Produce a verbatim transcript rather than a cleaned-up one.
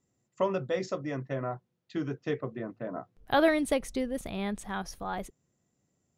from the base of the antenna to the tip of the antenna. Other insects do this, ants, houseflies.